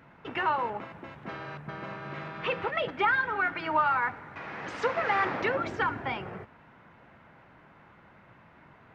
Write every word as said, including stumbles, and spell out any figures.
Go. Hey, put me down, whoever you are. Superman, do something.